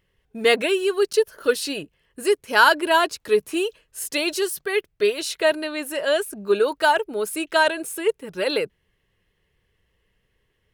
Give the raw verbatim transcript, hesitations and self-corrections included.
مےٚ گٔیہ یہ وٕچھتھ خوشی ز تھیاگراج کرتھی سٹیجس پیٹھ پیش کرنہٕ وز ٲس گلوکار موسیقارن سۭتۍ رلتھ۔